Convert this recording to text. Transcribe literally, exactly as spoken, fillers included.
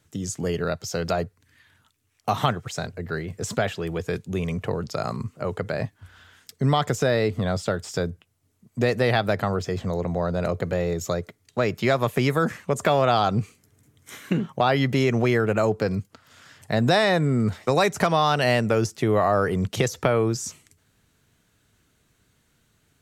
these later episodes. I one hundred percent agree, especially with it leaning towards um, Okabe. And Makase, you know, starts to, they, they have that conversation a little more, and then Okabe is like, wait, do you have a fever? What's going on? Why are you being weird and open? And then the lights come on, and those two are in kiss pose.